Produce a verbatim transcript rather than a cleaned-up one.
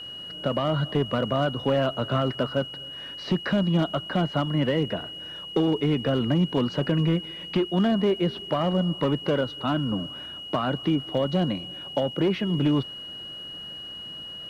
तबाह ते बर्बाद होया अकाल तखत सिखां दियां अखां सामने रहेगा। ਉਹ ਇਹ ਗੱਲ नहीं भुल सकणगे कि उन्हां दे इस पावन पवित्र स्थान नूं भारती फौजां ने ऑपरेशन ब्लू